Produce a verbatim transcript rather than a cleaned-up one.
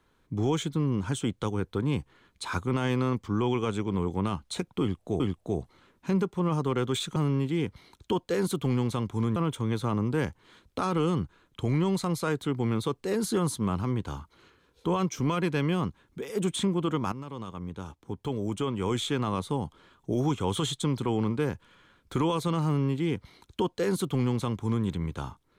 무엇이든 할 수 있다고 했더니 작은 아이는 블록을 가지고 놀거나 책도 읽고 읽고 핸드폰을 하더라도 시간 일이 또 댄스 동영상 보는 시간을 정해서 하는데 딸은 동영상 사이트를 보면서 댄스 연습만 합니다. 또한 주말이 되면 매주 친구들을 만나러 나갑니다. 보통 오전 열 시에 나가서 오후 여섯 시쯤 들어오는데 들어와서는 하는 일이 또 댄스 동영상 보는 일입니다.